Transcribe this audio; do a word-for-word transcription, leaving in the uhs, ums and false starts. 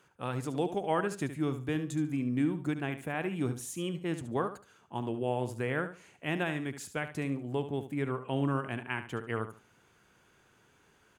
Uh, he's a local artist. If you have been to the new Goodnight Fatty, you have seen his work on the walls there. And I am expecting local theater owner and actor Eric